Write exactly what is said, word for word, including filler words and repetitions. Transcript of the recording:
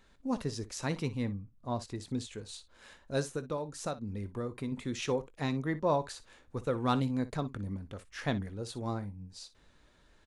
"What is exciting him?" asked his mistress, as the dog suddenly broke into short, angry barks with a running accompaniment of tremulous whines.